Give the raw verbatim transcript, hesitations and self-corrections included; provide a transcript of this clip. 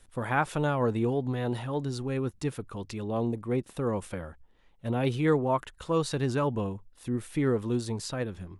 For half an hour the old man held his way with difficulty along the great thoroughfare, and I here walked close at his elbow through fear of losing sight of him.